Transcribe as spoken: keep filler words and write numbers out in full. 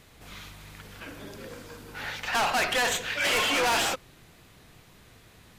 Now I guess if you ask